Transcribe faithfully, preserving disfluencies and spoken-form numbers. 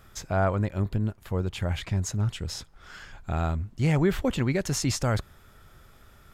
uh, when they open for the Trash Can Sinatras. Um, yeah, we were fortunate. We got to see Stars